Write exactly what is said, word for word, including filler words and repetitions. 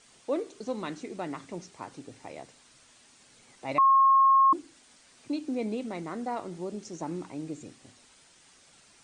und so manche Übernachtungsparty gefeiert. Bei der knieten wir nebeneinander und wurden zusammen eingesegnet.